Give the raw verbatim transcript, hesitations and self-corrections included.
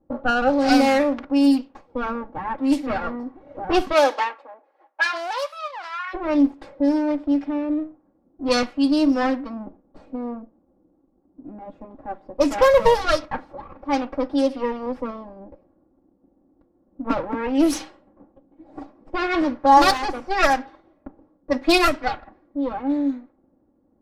both in there. We throw that. We throw. We throw back to him. Um, maybe more than two if you can. Yeah, if you need more than two measuring cups of it's chocolate. Gonna be like a flat kind of cookie if you're using what we're using. It's gonna have the ball. Not the syrup. The peanut butter. Yeah.